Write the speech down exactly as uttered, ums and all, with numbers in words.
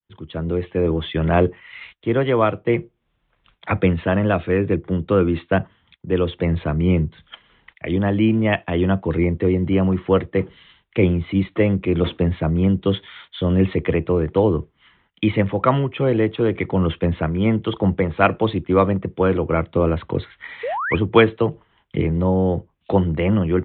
escuchando este devocional, quiero llevarte a pensar en la fe desde el punto de vista de los pensamientos. Hay una línea, hay una corriente hoy en día muy fuerte que insiste en que los pensamientos son el secreto de todo. Y se enfoca mucho el hecho de que con los pensamientos, con pensar positivamente, puedes lograr todas las cosas. Por supuesto, eh, no condeno yo el